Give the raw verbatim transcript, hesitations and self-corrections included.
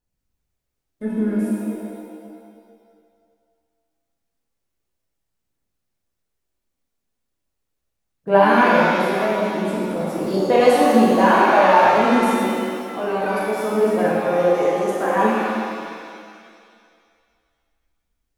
Ujú. Claro, es súper difícil conseguir, pero ¿es militar para él en sí o nomás pues hombres para poder disparar?